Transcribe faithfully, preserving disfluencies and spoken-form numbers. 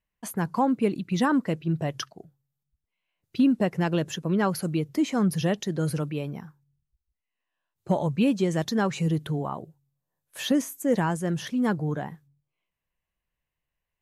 Czas na kąpiel i piżamkę, Pimpeczku. Pimpek nagle przypominał sobie tysiąc rzeczy do zrobienia. Po obiedzie zaczynał się rytuał. Wszyscy razem szli na górę.